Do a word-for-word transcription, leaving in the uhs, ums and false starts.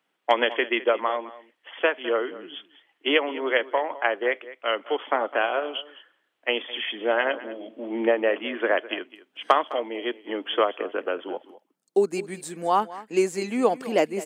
On a fait des demandes sérieuses et on nous répond avec un pourcentage insuffisant ou, ou une analyse rapide. Je pense qu'on mérite mieux que ça à Casabazois. Au début du mois, les élus ont pris la décision